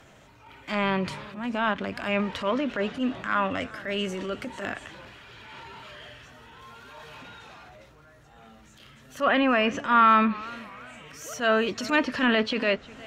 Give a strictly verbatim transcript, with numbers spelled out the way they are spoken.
And oh my god, like I am totally breaking out like crazy. Look at that. So anyways, um so I just wanted to kind of let you guys